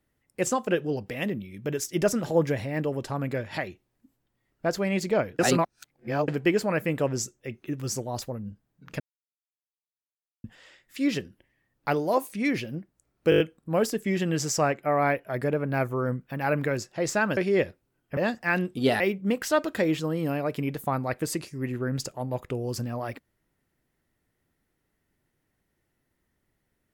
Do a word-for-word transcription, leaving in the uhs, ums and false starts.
it's not that it will abandon you, but it's it doesn't hold your hand all the time and go, hey, that's where you need to go. That's I, not, yeah. The biggest one I think of is, it, it was the last one in Fusion. I love Fusion, but most of Fusion is just like, all right, I go to the nav room and Adam goes, hey, Samus, go here. Yeah? And yeah. they mix up occasionally, you know, like you need to find like the security rooms to unlock doors and they're like,